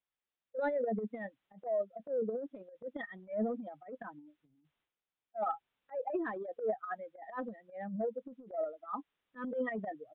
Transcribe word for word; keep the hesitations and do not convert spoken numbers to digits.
ကျမရဲ့ radiation အတော်အဆိုးဆုံးချိန် radiation အနည်းဆုံးချိန်ကဗိုက်စာနေတယ်ဆိုရင်အဲ့တော့အဲ့အဲ့ဟာကြီးကသူ့ရဲ့အားနေချက်အဲ့ဒါဆိုရင်အများအားမဟုတ်တစ်ခုခုတော့၎င်း something like that လို့